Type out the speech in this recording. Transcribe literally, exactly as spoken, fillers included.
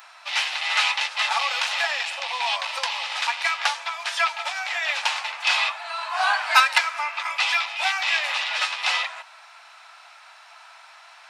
Ahora ustedes, todos, todos. I got my mojo working. I got my mojo working.